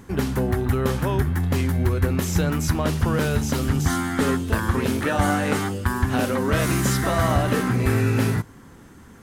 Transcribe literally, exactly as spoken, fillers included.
The boulder hoped he wouldn't sense my presence, but that green guy had already spotted me.